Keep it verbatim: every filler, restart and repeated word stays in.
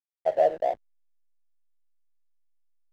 depende